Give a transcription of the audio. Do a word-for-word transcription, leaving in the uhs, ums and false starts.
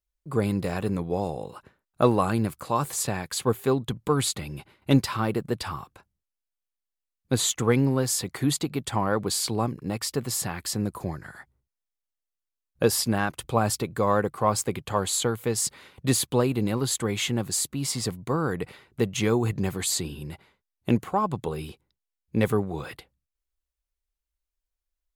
Granddad in the wall. A line of cloth sacks were filled to bursting and tied at the top. A stringless acoustic guitar was slumped next to the sacks in the corner. A snapped plastic guard across the guitar's surface displayed an illustration of a species of bird that Joe had never seen, and probably never would.